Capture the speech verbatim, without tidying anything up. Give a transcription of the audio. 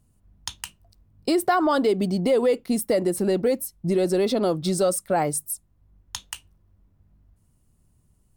Easter Monday be the day wey Christians dey celebrate the resurrection of Jesus Christ.